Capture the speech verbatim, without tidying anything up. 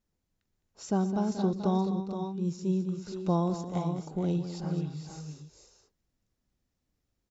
Sambal Sotong, Mee Rebus and Kueh Samis.